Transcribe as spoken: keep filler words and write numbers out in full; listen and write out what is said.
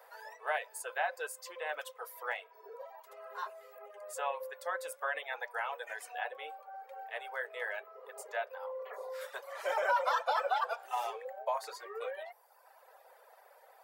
Right, so that does two damage per frame. Ah. So if the torch is burning on the ground and there's an enemy anywhere near it, it's dead now. um, Bosses included.